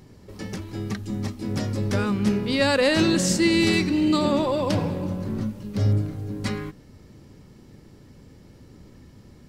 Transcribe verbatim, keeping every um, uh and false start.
Cambiar el signo